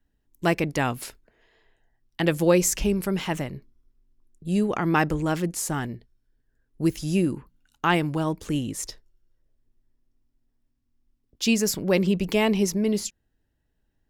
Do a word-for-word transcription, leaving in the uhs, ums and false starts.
like a dove, and a voice came from heaven. You are my beloved Son. With you I am well pleased. Jesus, when he began his ministry,